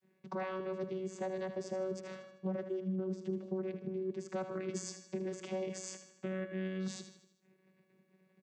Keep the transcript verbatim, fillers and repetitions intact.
ground over these seven episodes. What are the most important new discoveries in this case? There is